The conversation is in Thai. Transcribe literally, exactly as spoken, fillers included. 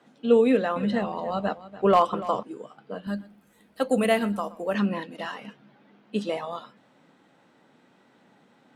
รู้อยู่แล้วไม่ใช่หรอว่าแบบกูรอคำตอบอยู่อะแล้วถ้าถ้ากูไม่ได้คำตอบกูก็ทำงานไม่ได้อะอีกแล้วอะ